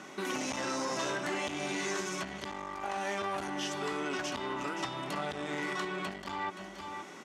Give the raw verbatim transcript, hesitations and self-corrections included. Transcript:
I watch the children play.